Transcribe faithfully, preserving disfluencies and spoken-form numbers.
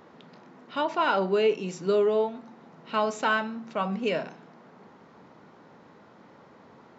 How Far away IS Lorong How Sun from here